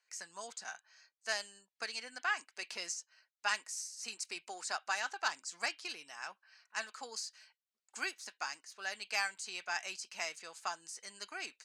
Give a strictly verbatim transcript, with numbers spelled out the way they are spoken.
and mortar than putting it in the bank, because banks seem to be bought up by other banks regularly now. And of course, groups of banks will only guarantee about eighty k of your funds in the group.